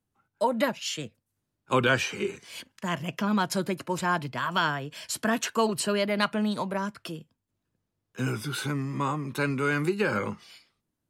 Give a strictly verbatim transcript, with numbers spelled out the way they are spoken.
Odaši. Odaši. Ta reklama, co teď pořád dávají, s pračkou, co jede na plný obrátky. Tu jsem, mám ten dojem viděl.